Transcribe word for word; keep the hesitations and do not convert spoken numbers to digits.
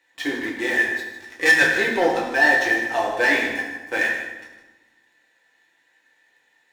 two begins, and the people imagine a vain thing.